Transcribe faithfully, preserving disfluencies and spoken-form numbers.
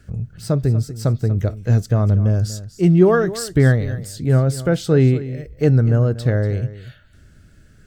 something something go, has gone amiss. In your experience, you know, especially in the military,